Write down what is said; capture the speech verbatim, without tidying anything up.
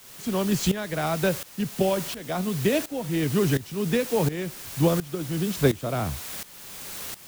esse nome sim agrada e pode chegar no decorrer, viu, gente? No decorrer do ano de dois mil e vinte e três, Xará.